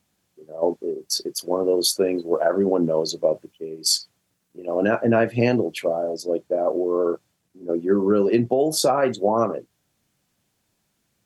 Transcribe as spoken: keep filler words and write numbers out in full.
You know, it's it's one of those things where everyone knows about the case. You know, and I, and I've handled trials like that where, you know, you're really, and both sides want it.